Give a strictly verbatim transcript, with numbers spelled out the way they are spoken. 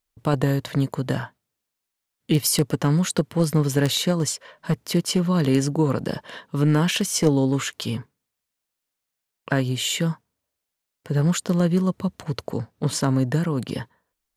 падают в никуда. И все потому, что поздно возвращалась от тети Вали из города в наше село Лужки. А еще потому, что ловила попутку у самой дороги,